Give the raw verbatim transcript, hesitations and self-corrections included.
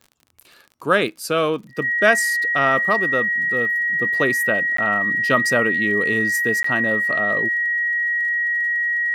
Great. So the best, uh, probably the the the place that um, jumps out at you is this kind of uh,